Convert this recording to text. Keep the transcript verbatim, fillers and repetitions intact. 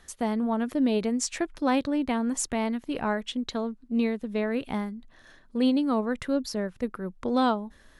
Then one of the maidens tripped lightly down the span of the arch until near the very end, leaning over to observe the group below.